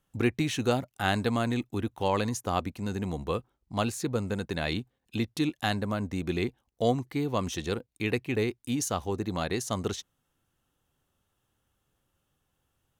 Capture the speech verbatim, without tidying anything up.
ബ്രിട്ടീഷുകാർ ആൻഡമാനിൽ ഒരു കോളനി സ്ഥാപിക്കുന്നതിന് മുമ്പ് മത്സ്യബന്ധനത്തിനായി ലിറ്റിൽ ആൻഡമാൻ ദ്വീപിലെ ഓം കെ വംശജർ ഇടയ്ക്കിടെ ഈ സഹോദരിമാരെ സന്ദർശിച്ചിരുന്നു.